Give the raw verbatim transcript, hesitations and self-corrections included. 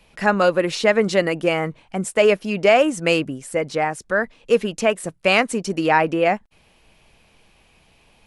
"Come over to Scheveningen again and stay a few days, maybe," said Jasper, "if he takes a fancy to the idea."